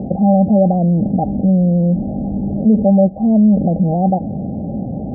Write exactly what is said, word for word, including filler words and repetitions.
ทางโรงพยาบาลแบบมีมีโปรโมชั่นหมายถึงว่าแบบ